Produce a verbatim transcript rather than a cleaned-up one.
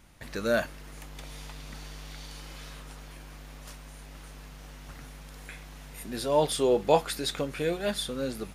Back to there. It is also boxed, this computer, so there's the